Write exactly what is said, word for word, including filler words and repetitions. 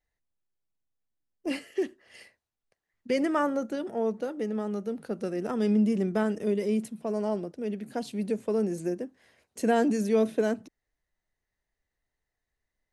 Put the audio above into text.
Benim anladığım orada, benim anladığım kadarıyla ama emin değilim. Ben öyle eğitim falan almadım. Öyle birkaç video falan izledim. Trend is your friend